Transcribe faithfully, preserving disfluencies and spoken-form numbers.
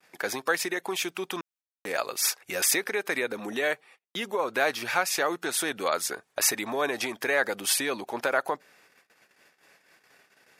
em parceria com o Instituto Elas e a Secretaria da Mulher, Igualdade Racial e Pessoa Idosa. A cerimônia de entrega do selo contará com a